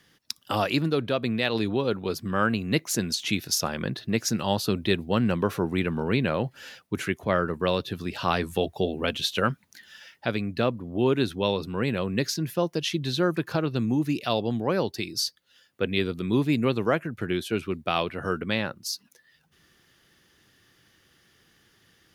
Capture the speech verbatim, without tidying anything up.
Uh, even though dubbing Natalie Wood was Marni Nixon's chief assignment, Nixon also did one number for Rita Moreno, which required a relatively high vocal register. Having dubbed Wood as well as Moreno, Nixon felt that she deserved a cut of the movie album royalties, but neither the movie nor the record producers would bow to her demands.